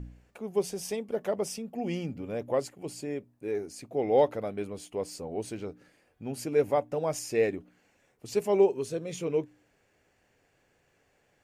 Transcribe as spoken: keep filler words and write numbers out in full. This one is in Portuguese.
que você sempre acaba se incluindo, né? Quase que você é, se coloca na mesma situação, ou seja, não se levar tão a sério. Você falou, você mencionou